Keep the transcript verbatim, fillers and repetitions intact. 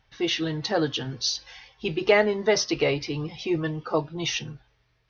artificial intelligence, he began investigating human cognition.